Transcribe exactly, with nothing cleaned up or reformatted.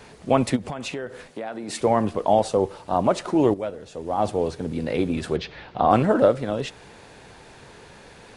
one two punch here. Yeah, these storms, but also uh, much cooler weather. So Roswell is going to be in the eighties, which uh, unheard of. You know, they